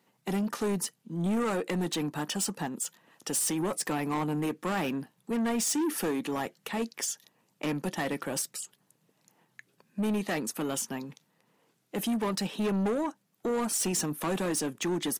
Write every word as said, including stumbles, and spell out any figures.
It includes neuroimaging participants to see what's going on in their brain when they see food like cakes and potato crisps. Many thanks for listening. If you want to hear more or see some photos of George's